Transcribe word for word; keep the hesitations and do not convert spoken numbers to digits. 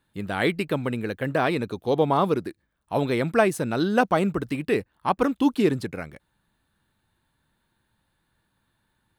இந்த ஐடி கம்பெனிங்கள கண்டா எனக்கு கோபமா வருது. அவங்க எம்ப்ளாயீஸ நல்லா பயன்படுத்திகிட்டு அப்புறம் தூக்கி எறிஞ்சிடுறாங்க.